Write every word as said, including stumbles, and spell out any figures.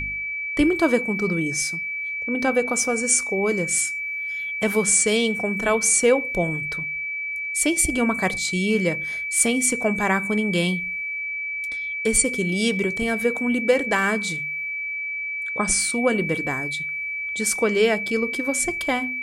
Tem muito a ver com tudo isso. Tem muito a ver com as suas escolhas. É você encontrar o seu ponto, sem seguir uma cartilha, sem se comparar com ninguém. Esse equilíbrio tem a ver com liberdade, com a sua liberdade, de escolher aquilo que você quer.